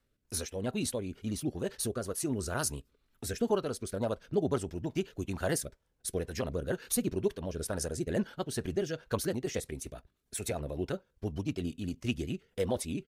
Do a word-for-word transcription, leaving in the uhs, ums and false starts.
Защо някои истории или слухове се оказват силно заразни? Защо хората разпространяват много бързо продукти, които им харесват? Според Джона Бъргър, всеки продукт може да стане заразителен, ако се придържа към следните шест принципа. Социална валута, подбудители или тригери, емоции,